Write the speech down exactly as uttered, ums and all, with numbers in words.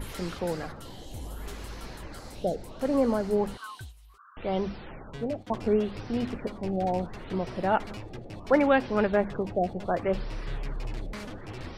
corner. So, putting in my water again, you're not happy, use the cooking roll to mop it up. When you're working on a vertical surface like this,